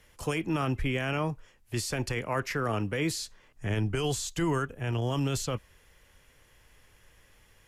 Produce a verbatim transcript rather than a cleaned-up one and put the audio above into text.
Clayton on piano, Vicente Archer on bass, and Bill Stewart, an alumnus of